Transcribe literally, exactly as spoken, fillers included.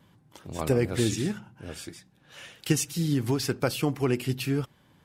Voilà, c'est avec merci. plaisir. Merci. Qu'est-ce qui vaut cette passion pour l'écriture ?